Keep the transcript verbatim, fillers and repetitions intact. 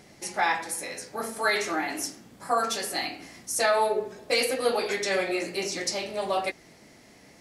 Practices, refrigerants, purchasing. So basically what you're doing is, is you're taking a look at